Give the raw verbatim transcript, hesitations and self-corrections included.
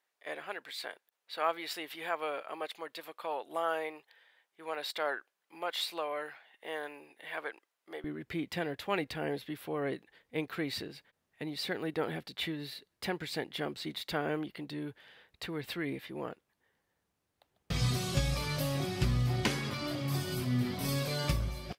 at one hundred percent. So obviously if you have a, a much more difficult line, you want to start much slower and have it maybe repeat ten or twenty times before it increases. And you certainly don't have to choose ten percent jumps each time. You can do two or three if you want.